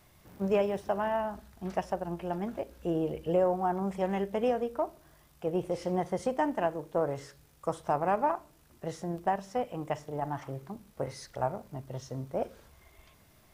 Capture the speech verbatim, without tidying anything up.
Un día yo estaba en casa tranquilamente y leo un anuncio en el periódico que dice: se necesitan traductores, Costa Brava, presentarse en Castellana Hilton. Pues claro, me presenté.